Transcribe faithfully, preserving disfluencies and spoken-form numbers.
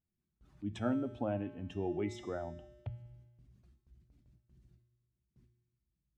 We turn the planet into a waste ground.